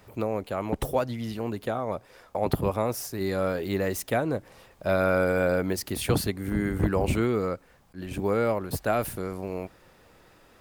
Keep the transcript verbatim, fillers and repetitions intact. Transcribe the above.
maintenant carrément trois divisions d'écart entre Reims et, euh, et l'A S Cannes. Euh, mais ce qui est sûr, c'est que vu, vu l'enjeu, euh, les joueurs, le staff euh, vont